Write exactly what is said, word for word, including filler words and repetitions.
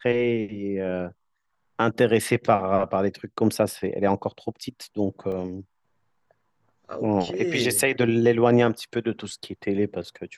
très euh, intéressée par, par des trucs comme ça. C'est, elle est encore trop petite. Donc, euh, Ah, ok. non. Et puis, j'essaye de l'éloigner un petit peu de tout ce qui est télé parce que, tu